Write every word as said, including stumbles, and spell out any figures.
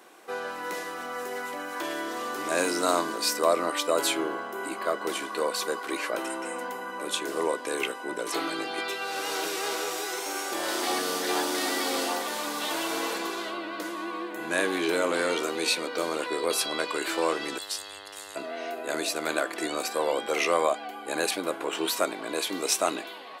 Ne znam stvarno šta ću i kako ću to sve prihvatiti. To će vrlo težak udar za mene biti. Ne bih želeo još da mislim o tome da koji god sam u nekoj formi. Ja mislim da mene aktivnost ova održava. Ja ne smijem da posustanem, ja ne smijem da stanem.